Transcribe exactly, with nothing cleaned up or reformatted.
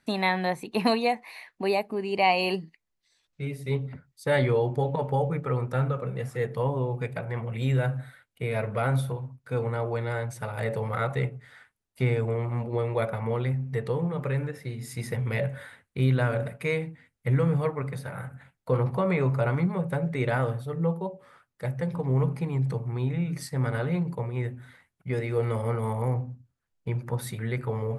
fascinando, así que voy a, voy a acudir a él. Sí, sí. O sea, yo poco a poco y preguntando aprendí a hacer de todo, que carne molida, que garbanzo, que una buena ensalada de tomate, que un buen guacamole. De todo uno aprende si, si se esmera. Y la verdad es que es lo mejor porque, o sea, conozco amigos que ahora mismo están tirados. Esos locos gastan como unos quinientos mil semanales en comida. Yo digo, no, no, imposible, como